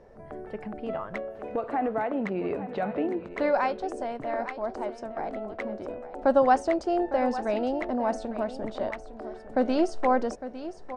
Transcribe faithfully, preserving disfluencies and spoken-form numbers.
to compete on. What kind of riding do you do? Jumping? Through I H S A, there are four types of riding you can do. For the Western team, there's reining and Western horsemanship. For these four dis- for these four